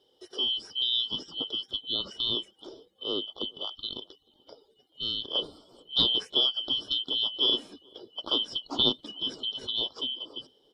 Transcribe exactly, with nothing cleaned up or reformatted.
seis meses antes de enviarse el contrato. Y han estado presentes en la paz con cincuenta de sus conocimientos.